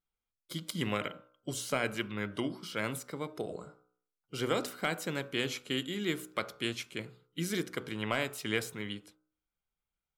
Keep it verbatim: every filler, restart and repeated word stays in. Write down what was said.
Кикимора – усадебный дух женского пола. Живет в хате на печке или в подпечке, изредка принимает телесный вид.